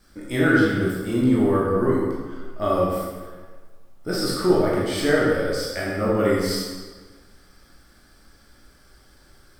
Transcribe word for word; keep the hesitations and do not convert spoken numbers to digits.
energy within your group of, this is cool, I can share this, and nobody's